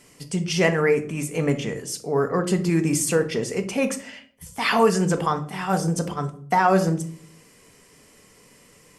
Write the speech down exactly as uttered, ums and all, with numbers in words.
to generate these images or, or to do these searches. It takes thousands upon thousands upon thousands